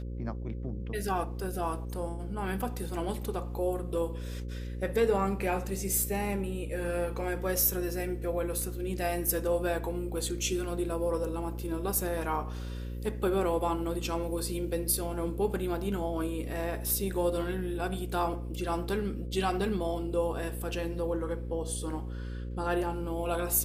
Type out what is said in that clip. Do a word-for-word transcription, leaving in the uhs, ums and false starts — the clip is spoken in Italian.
fino a quel punto. Esatto, esatto. No, ma infatti sono molto d'accordo e vedo anche altri sistemi, eh, come può essere ad esempio quello statunitense, dove comunque si uccidono di lavoro dalla mattina alla sera e poi però vanno, diciamo così, in pensione un po' prima di noi e si godono la vita girando il, girando il mondo e facendo quello che possono. Magari hanno la classifica